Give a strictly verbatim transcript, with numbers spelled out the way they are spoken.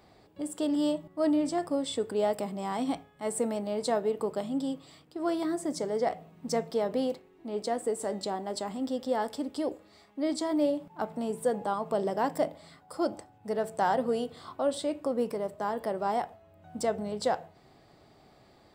इसके लिए वो नीरजा को शुक्रिया कहने आए हैं। ऐसे में नीरजा अबीर को कहेंगी कि वो यहाँ से चले जाए, जबकि अबीर नीरजा से सच जानना चाहेंगे कि आखिर क्यों नीरजा ने अपनी इज्जत दांव पर लगाकर खुद गिरफ्तार हुई और शेख को भी गिरफ्तार करवाया। जब नीरजा